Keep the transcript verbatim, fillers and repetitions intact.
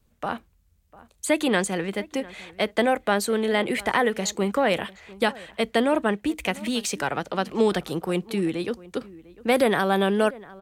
Sekin on selvitetty, että norppa on suunnilleen yhtä älykäs kuin koira ja että norpan pitkät viiksikarvat ovat muutakin kuin tyylijuttu. Veden alla on nor...